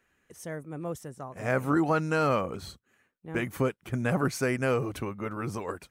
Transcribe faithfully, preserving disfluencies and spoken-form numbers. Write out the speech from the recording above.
serve mimosas all day. Everyone knows no. Bigfoot can never say no to a good resort.